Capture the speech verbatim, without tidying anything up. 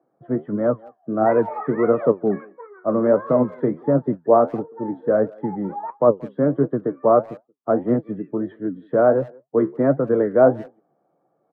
Investimentos na área de segurança pública. A nomeação de seiscentos e quatro policiais civis, quatrocentos e oitenta e quatro agentes de polícia judiciária, oitenta delegados de